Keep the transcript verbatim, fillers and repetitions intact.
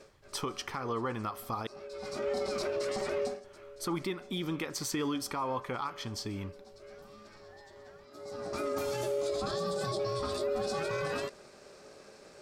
touch Kylo Ren in that fight. So we didn't even get to see a Luke Skywalker action scene.